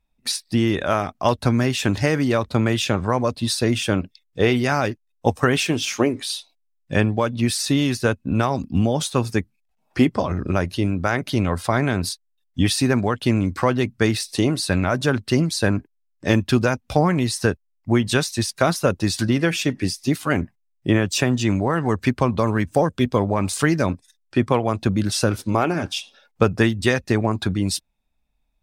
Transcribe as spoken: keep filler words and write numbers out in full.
the uh, automation, heavy automation, robotization, A I, operation shrinks. And what you see is that now most of the people, like in banking or finance, you see them working in project-based teams and agile teams. And, and to that point is that we just discussed that this leadership is different in a changing world where people don't report. People want freedom. People want to be self-managed, but they yet they want to be inspired.